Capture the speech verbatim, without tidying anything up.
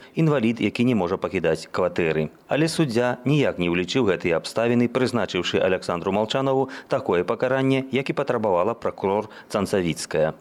інвалід, які не можа пакідаць кватэры. Але суддзя ніяк не ўлічыў гэтыя абставіны, прызначыўшы Александру Малчанову такое пакаранне, як і патрабавала пракурор Цанцавіцкая.